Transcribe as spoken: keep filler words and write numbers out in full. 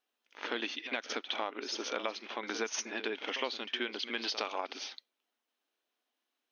Völlig inakzeptabel ist das Erlassen von Gesetzen hinter den verschlossenen Türen des Ministerrates.